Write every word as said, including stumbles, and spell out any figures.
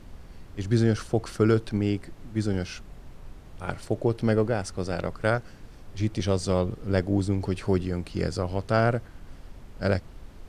és bizonyos fok fölött még bizonyos pár fokot meg a gázkazárak rá, és itt is azzal legúzunk, hogy hogy jön ki ez a határ.